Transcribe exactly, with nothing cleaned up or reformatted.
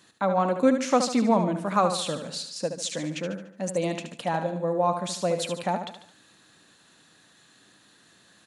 I want a good, trusty woman for house service, said the stranger, as they entered the cabin where Walker's slaves were kept.